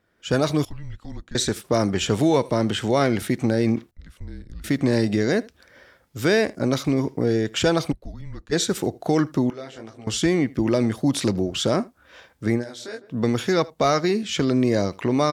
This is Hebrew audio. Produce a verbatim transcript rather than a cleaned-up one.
שאנחנו יכולים לקרוא לו כסף פעם בשבוע, פעם בשבועיים, לפי תנאי, לפי תנאי האיגרת, ואנחנו, כשאנחנו קוראים לכסף, או כל פעולה שאנחנו עושים, היא פעולה מחוץ לבורסה, והיא נעשית במחיר הפארי של הנייר, כלומר,